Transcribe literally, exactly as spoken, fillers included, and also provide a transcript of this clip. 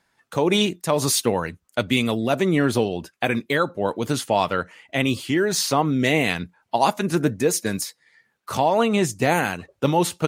Cody tells a story of being eleven years old at an airport with his father, and he hears some man off into the distance calling his dad the most